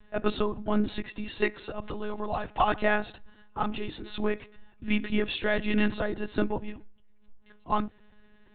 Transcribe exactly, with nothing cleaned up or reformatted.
episode one sixty-six of the Layover Live podcast. I'm Jason Swick, V P of Strategy and Insights at SimpleView. On